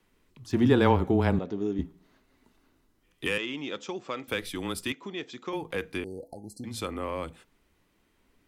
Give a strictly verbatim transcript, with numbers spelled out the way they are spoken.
Sevilla laver gode handler, det ved vi. Jeg er enig, og to fun facts, Jonas. Det er ikke kun i F C K, at uh, Augustinsson og